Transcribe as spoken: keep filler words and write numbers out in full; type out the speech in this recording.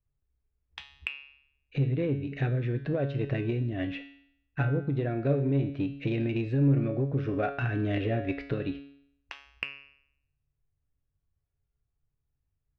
Ebiro ebi abajubi tibakireta byenyanja ahabw'okugira ngu gavumenti eyemereize omurimo gw'okujuba aha nyanja ya Victoria.